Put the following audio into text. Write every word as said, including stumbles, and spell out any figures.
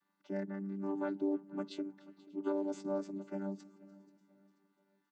Ki ben normalde o maçın burada olması lazımdı penaltı.